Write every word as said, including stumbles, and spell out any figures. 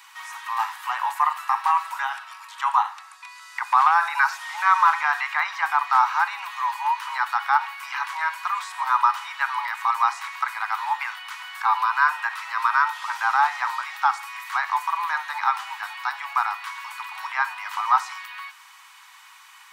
Setelah flyover Tapal Kuda diuji coba, Kepala Dinas Bina Marga D K I Jakarta Hari Nugroho menyatakan pihaknya terus mengamati dan mengevaluasi pergerakan mobil, keamanan dan kenyamanan pengendara yang melintas di flyover Lenteng Agung dan Tanjung Barat untuk kemudian dievaluasi.